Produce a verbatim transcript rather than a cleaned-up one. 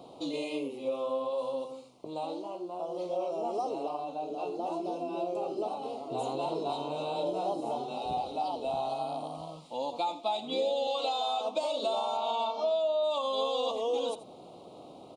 La la la la la la la la la la la. Oh campagnola bella.